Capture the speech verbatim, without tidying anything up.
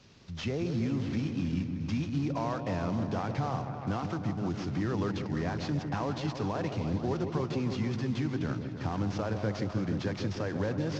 J U V E D E R M dot com. Not for people with severe allergic reactions, allergies to lidocaine, or the proteins used in Juvederm. Common side effects include injection site redness,